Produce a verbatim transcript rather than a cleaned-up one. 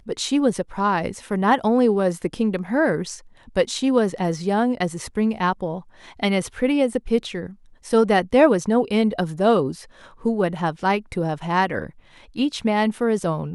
But she was surprised, for not only was the kingdom hers, but she was as young as a spring apple and as pretty as a picture, so that there was no end of those who would have liked to have had her, each man for his own.